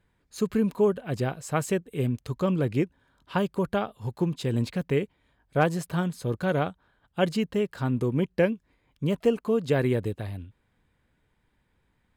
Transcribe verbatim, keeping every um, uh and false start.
Supreme court ᱟᱡᱟᱜ ᱥᱟᱥᱮᱛ ᱮᱢ ᱛᱷᱩᱠᱟᱹᱢ ᱞᱟᱹᱜᱤᱫ ᱦᱟᱭᱠᱳᱨᱴᱟᱜ ᱦᱩᱠᱩᱢ ᱪᱮᱞᱮᱧᱡᱽ ᱠᱟᱛᱮ ᱨᱟᱡᱚᱥᱛᱷᱟᱱ ᱥᱚᱨᱠᱟᱨᱟᱜ ᱟᱹᱨᱡᱤᱛᱮ ᱠᱷᱟᱱ ᱫᱚ ᱢᱤᱫᱴᱟᱝ ᱧᱮᱛᱮᱞ ᱠᱚ ᱡᱟᱹᱨᱤ ᱟᱫᱮ ᱛᱟᱦᱮᱱ ᱾